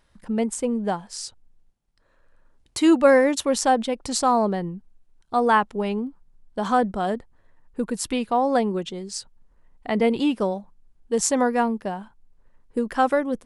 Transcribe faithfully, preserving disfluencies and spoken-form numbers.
commencing thus. Two birds were subject to Solomon, a lapwing, the hudbud, who could speak all languages, and an eagle, the Simurghanka, who covered with